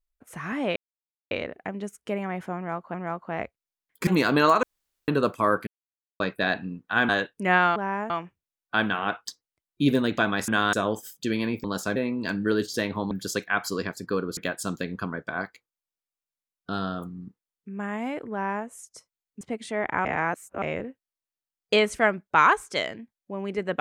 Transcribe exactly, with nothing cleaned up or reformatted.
outside. I'm just getting on my phone real quick, real quick. Give me. I mean, a lot of into the park and like that, and I'm not. No, I'm not even like by myself doing anything unless I'm. I'm really staying home and just like absolutely have to go to a, get something and come right back. Um, my last picture outside is from Boston when we did the